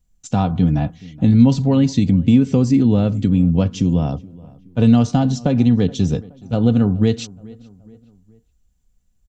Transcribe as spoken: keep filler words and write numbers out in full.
Stop doing that. And most importantly, so you can be with those that you love, doing what you love. But I know it's not just about getting rich, is it? It's about living a rich